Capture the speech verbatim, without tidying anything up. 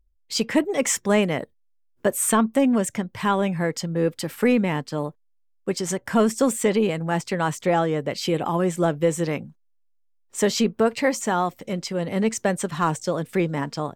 She couldn't explain it, but something was compelling her to move to Fremantle, which is a coastal city in Western Australia that she had always loved visiting. So she booked herself into an inexpensive hostel in Fremantle